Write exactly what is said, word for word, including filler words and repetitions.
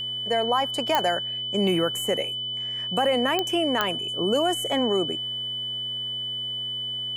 their life together in New York City. But in nineteen ninety, Louis and Ruby